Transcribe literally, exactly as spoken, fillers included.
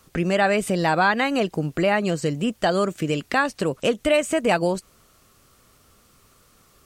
Primera vez en La Habana en el cumpleaños del dictador Fidel Castro, el trece de agosto.